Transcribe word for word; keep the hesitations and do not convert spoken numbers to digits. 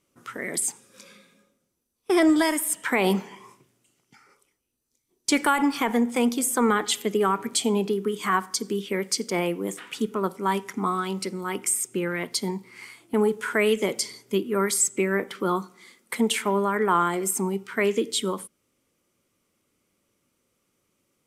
prayers. And let us pray. Dear God in heaven, thank you so much for the opportunity we have to be here today with people of like mind and like spirit. And, and we pray that, that your spirit will control our lives, and we pray that you'll